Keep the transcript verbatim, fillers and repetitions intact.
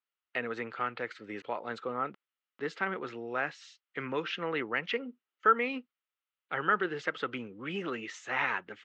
and it was in context of these plot lines going on. This time it was less emotionally wrenching for me. I remember this episode being really sad. The